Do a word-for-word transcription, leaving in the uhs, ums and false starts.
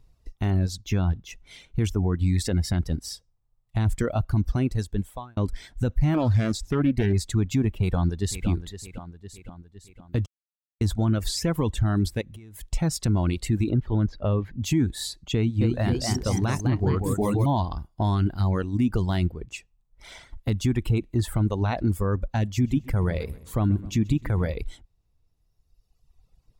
as judge. Here's the word used in a sentence. After a complaint has been filed, the panel has thirty days to adjudicate on the dispute. A is one of several terms that give testimony to the influence of jus, J U S, the Latin word for law, on our legal language. Adjudicate is from the Latin verb adjudicare, from judicare,